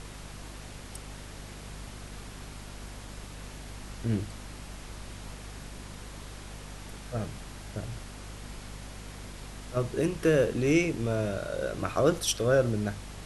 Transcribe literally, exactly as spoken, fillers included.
امم فاهم فاهم. طب انت ليه ما ما حاولتش تغير منها؟